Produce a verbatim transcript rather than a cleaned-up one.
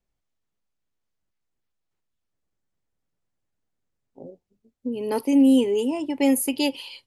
Y no tenía idea, yo pensé que